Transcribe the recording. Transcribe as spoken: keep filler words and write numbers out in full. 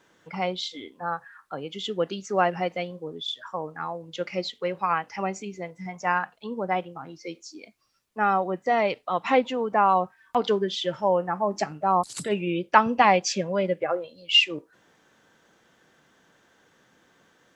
开始，那呃，也就是我第一次外派在英国的时候，然后我们就开始规划台湾 Citizen 参加英国代理贸易税节。那我在呃派驻到澳洲的时候，然后讲到对于当代前卫的表演艺术。